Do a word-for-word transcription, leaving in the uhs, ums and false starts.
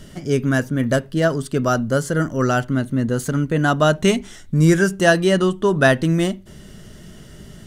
एक मैच में डक किया, उसके बाद दस रन और लास्ट मैच में दस रन पे नाबाद थे। नीरज त्यागी है दोस्तों बैटिंग में